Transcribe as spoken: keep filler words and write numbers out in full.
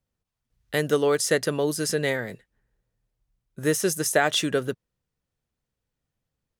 And the Lord said to Moses and Aaron, "This is the statute of the